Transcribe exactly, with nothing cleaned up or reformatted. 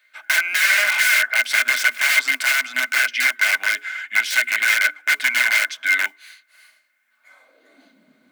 And their heart, I've said this a thousand times in the past year probably, you're sick of hearing it. What do new hearts do?